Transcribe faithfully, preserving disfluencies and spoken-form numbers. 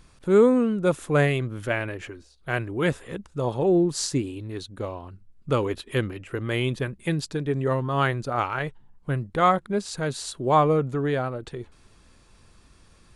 Soon the flame vanishes, and with it the whole scene is gone, though its image remains an instant in your mind's eye when darkness has swallowed the reality.